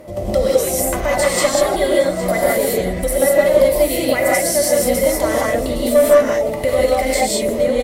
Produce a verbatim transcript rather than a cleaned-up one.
dois. A partir de amanhã, quarta-feira, você vai poder conferir quais as pessoas votaram e informar pelo aplicativo.